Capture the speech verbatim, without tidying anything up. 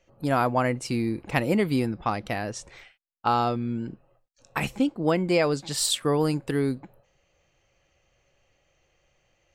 you know, I wanted to kind of interview in the podcast. Um, I think one day I was just scrolling through